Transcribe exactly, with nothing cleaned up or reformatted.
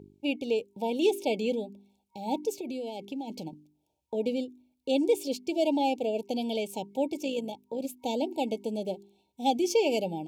വീട്ടിലെ വലിയ study room art studio ആക്കി മാറ്റണം. ഒടുവിൽ എന്റെ സൃഷ്ടിപരമായ പ്രവർത്തനങ്ങളെ സപ്പോർട്ട് ചെയ്യുന്ന ഒരു സ്ഥലം കണ്ടെത്തുന്നത് അതിശയകരമാണ്.